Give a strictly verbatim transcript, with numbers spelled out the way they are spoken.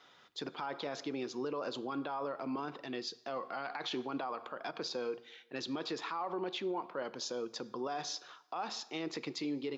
to the podcast, giving as little as one dollar a month and as or actually one dollar per episode, and as much as however much you want per episode to bless us and to continue getting